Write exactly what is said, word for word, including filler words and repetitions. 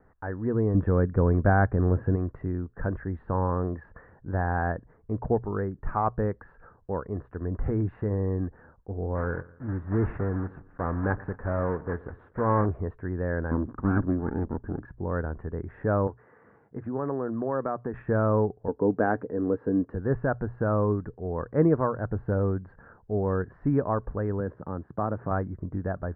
I really enjoyed going back and listening to country songs that incorporate topics or instrumentation or musicians from Mexico. There's a strong history there, and I'm glad we were able to explore it on today's show. If you want to learn more about this show, or go back and listen to this episode or any of our episodes, or see our playlists on Spotify, you can do that by